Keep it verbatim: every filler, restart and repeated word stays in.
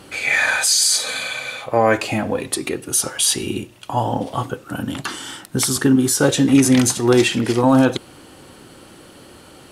Yes. Oh, I can't wait to get this R C all up and running. This is going to be such an easy installation because all I have to